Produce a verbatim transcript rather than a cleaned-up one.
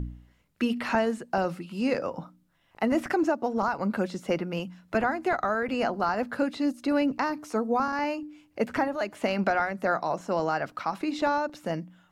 because of you. And this comes up a lot when coaches say to me, but aren't there already a lot of coaches doing X or Y? It's kind of like saying, but aren't there also a lot of coffee shops? And